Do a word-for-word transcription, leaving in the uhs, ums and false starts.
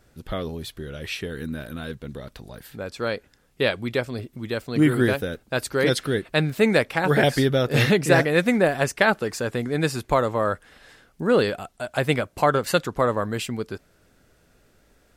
the power of the Holy Spirit. I share in that, and I have been brought to life. That's right. Yeah, we definitely we definitely agree, we agree with, that. with that. That's great. That's great. And the thing that Catholics... We're happy about that. Exactly. Yeah. And the thing that, as Catholics, I think, and this is part of our, really, I think a part of, central part of our mission with the